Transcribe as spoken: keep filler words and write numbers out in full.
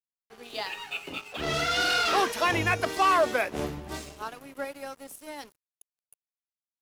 Yeah. Oh, Tiny, not the flower bed! How do we radio this in?